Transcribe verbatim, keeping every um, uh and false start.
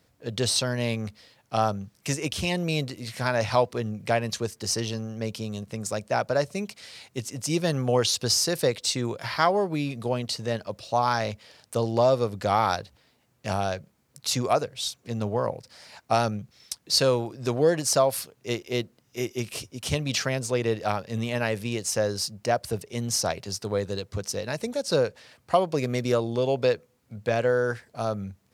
discerning, um, because it can mean to kind of help in guidance with decision making and things like that. But I think it's it's even more specific to how are we going to then apply the love of God uh, to others in the world. Um, so the word itself, it it it, it can be translated uh, in the N I V. It says depth of insight is the way that it puts it, and I think that's a probably maybe a little bit better. Um,